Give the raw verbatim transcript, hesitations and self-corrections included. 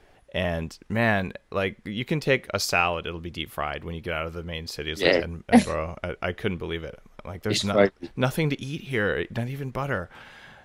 And man, like you can take a salad, it'll be deep fried when you get out of the main city. It's yeah. like Edinburgh. I, I couldn't believe it. Like there's no, nothing to eat here, not even butter.